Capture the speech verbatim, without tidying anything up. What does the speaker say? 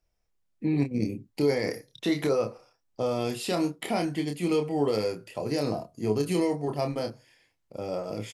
嗯，对，这个呃，像看这个俱乐部的条件了，有的俱乐部他们。